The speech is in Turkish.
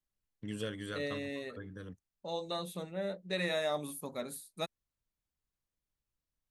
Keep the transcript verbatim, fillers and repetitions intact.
Güzel güzel, tamam, Ee, oralara gidelim. ondan sonra dereye ayağımızı sokarız.